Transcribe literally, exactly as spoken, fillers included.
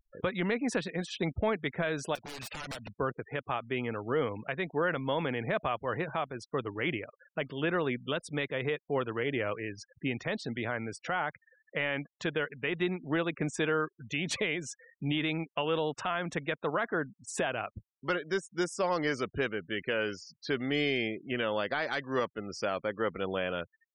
But you're making such an interesting point because, like, we were just talking about the birth of hip-hop being in a room. I think we're at a moment in hip-hop where hip-hop is for the radio. Like, literally, let's make a hit for the radio is the intention behind this track. And to their, they didn't really consider D Js needing a little time to get the record set up. But this this song is a pivot because, to me, you know, like, I, I grew up in the South. I grew up in Atlanta.